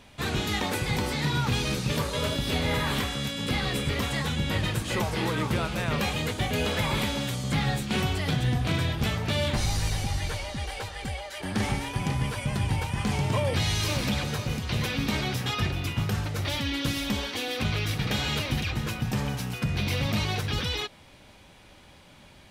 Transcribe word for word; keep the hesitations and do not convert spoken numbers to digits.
Show me what you got now.